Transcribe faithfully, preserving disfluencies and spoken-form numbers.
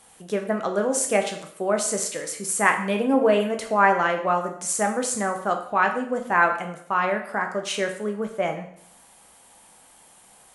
He gave them a little sketch of the four sisters who sat knitting away in the twilight while the December snow fell quietly without and the fire crackled cheerfully within.